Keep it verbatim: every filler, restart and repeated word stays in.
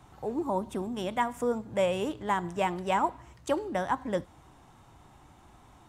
ủng hộ chủ nghĩa đa phương để làm dàn giáo, chống đỡ áp lực